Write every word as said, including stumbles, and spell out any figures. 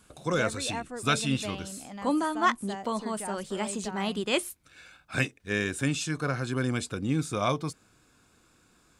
心優しい津田慎一郎です。こんばんは、日本放送東島えりです。はい、えー、先週から始まりましたニュースアウト